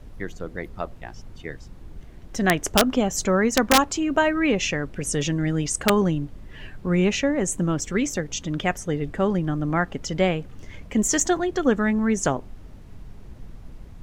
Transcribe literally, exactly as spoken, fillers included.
Here's to a great pubcast. Cheers. Tonight's pubcast stories are brought to you by ReaShure Precision-Release Choline. ReaShure is the most researched encapsulated choline on the market today, consistently delivering results.